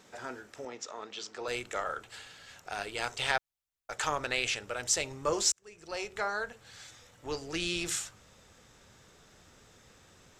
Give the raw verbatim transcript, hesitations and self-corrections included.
five hundred points on just Glade Guard. Uh, you have to have a combination, but I'm saying mostly Glade Guard will leave